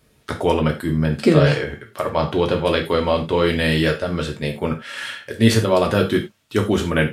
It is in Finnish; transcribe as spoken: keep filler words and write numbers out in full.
kolmekymmentä Kyllä. tai varmaan tuotevalikoima on toinen ja tämmöiset, niin kun, että niissä tavallaan täytyy joku semmoinen